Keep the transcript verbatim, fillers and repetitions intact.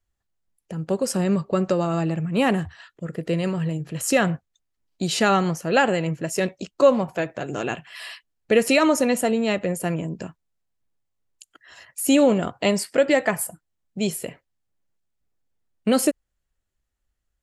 Tampoco sabemos cuánto va a valer mañana, porque tenemos la inflación. Y ya vamos a hablar de la inflación y cómo afecta al dólar. Pero sigamos en esa línea de pensamiento. Si uno en su propia casa dice, no sé